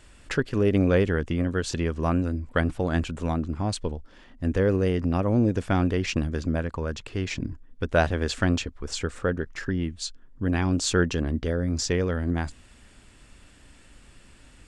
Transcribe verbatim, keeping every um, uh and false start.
Matriculating later at the University of London, Grenfell entered the London Hospital, and there laid not only the foundation of his medical education, but that of his friendship with Sir Frederick Treves, renowned surgeon and daring sailor and master.